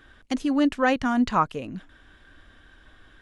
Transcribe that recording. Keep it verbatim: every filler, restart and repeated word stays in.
And he went right on talking.